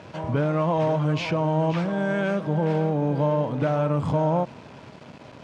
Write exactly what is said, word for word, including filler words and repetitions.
به راه شام غوغا در خواب